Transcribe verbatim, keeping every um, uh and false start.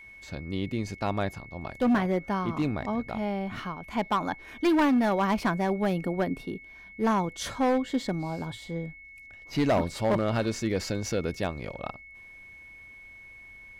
城，你一定是大卖场都买得到，都买得到，一定买得到。OK， 好，太棒了。另外呢，我还想再问一个问题，老抽是什么？老师？其实老抽呢，它就是一个深色的酱油啦。